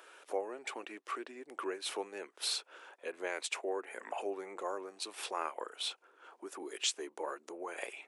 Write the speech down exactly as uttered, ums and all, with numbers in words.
Four and twenty pretty and graceful nymphs advanced toward him holding garlands of flowers, with which they barred the way.